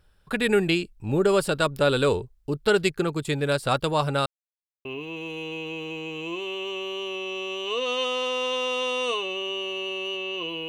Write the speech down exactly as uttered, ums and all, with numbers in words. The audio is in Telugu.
ఒకటి నుండి మూడవ శతాబ్దాలలో ఉత్తర దిక్కనుకు చెందిన శాతవాహన